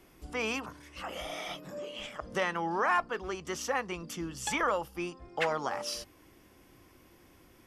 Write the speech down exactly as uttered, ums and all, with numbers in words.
feet, then rapidly descending to zero feet or less.